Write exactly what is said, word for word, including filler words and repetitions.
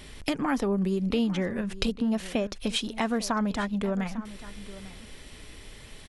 Aunt Martha would be in danger of taking a fit if she ever saw me talking to a man.